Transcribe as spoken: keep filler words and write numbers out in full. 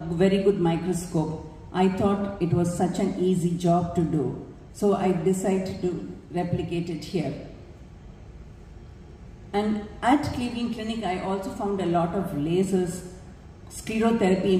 very good microscope. I thought it was such an easy job to do. So I decided to replicate it here. And at Cleveland Clinic, I also found a lot of lasers, sclerotherapy